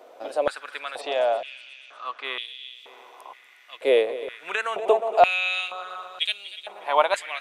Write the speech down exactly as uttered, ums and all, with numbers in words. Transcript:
sama seperti manusia. Oke. Oke. Kemudian untuk uh, ini kan hewan kan semua